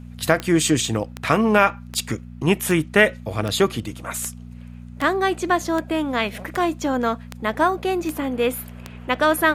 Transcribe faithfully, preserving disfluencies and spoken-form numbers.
北九州市の旦過地区についてお話を聞いていきます。旦過市場商店街副会長の中尾健二さんです。中尾さん、